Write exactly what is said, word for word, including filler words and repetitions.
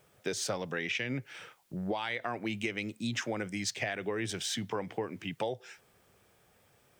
this celebration. Why aren't we giving each one of these categories of super important people